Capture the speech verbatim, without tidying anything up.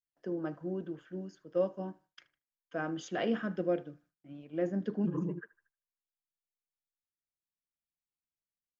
وقت ومجهود وفلوس وطاقة، فمش لأي حد برضه، يعني لازم تكون كسبت.